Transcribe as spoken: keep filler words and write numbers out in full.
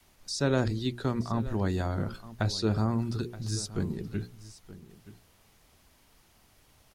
Salarié comme employeur, à se rendre disponible.